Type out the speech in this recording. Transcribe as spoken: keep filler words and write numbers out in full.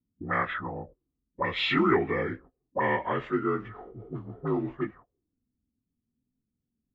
National uh, Cereal Day, uh, I figured,